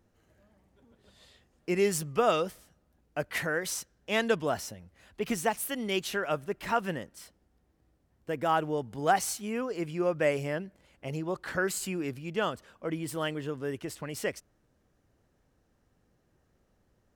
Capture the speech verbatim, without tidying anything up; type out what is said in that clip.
It is both a curse and a blessing, because that's the nature of the covenant, that God will bless you if you obey him, and he will curse you if you don't, or to use the language of Leviticus twenty-six.